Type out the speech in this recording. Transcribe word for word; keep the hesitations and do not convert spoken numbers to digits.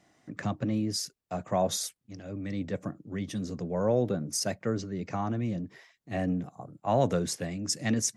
companies across, you know, many different regions of the world and sectors of the economy and and all of those things. And it's